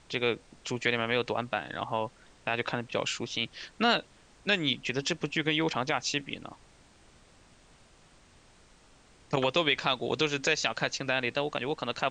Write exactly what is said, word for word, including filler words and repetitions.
这个主角里面没有短板，然后大家就看得比较舒心。那那你觉得这部剧跟《悠长假期》比呢？我都没看过，我都是在想看清单里，但我感觉我可能看